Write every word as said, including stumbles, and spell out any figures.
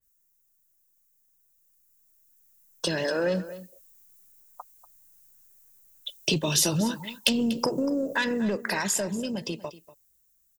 Trời ơi, thịt bò sống á, em cũng ăn được cá sống nhưng mà thịt bò